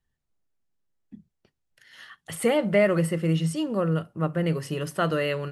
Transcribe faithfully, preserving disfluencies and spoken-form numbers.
Se è vero che sei felice single, va bene così, lo stato è un